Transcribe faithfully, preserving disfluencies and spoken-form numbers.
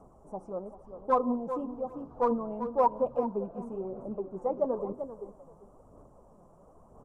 por municipio con un enfoque en veintiséis de los veintiséis